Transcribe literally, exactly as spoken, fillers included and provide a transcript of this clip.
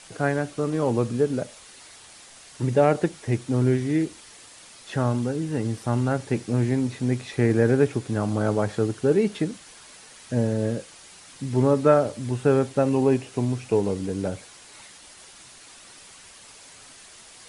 kaynaklanıyor olabilirler. Bir de artık teknoloji çağındayız ya, insanlar teknolojinin içindeki şeylere de çok inanmaya başladıkları için eee, buna da bu sebepten dolayı tutunmuş da olabilirler.